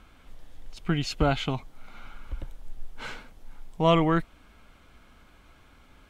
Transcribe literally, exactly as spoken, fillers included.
It's pretty special. A lot of work.